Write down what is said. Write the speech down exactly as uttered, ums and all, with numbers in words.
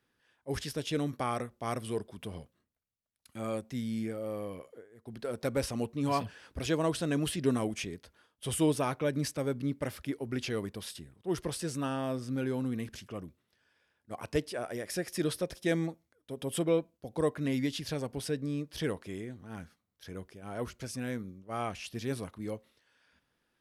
A už ti stačí jenom pár, pár vzorků toho. Tý, jakoby tebe samotného, Asi. protože ona už se nemusí donaučit, co jsou základní stavební prvky obličejovitosti. To už prostě zná z milionu jiných příkladů. No a teď, jak se chci dostat k těm, to, to co byl pokrok největší třeba za poslední tři roky, ne, tři roky, já už přesně nevím, dva, čtyři, něco takového,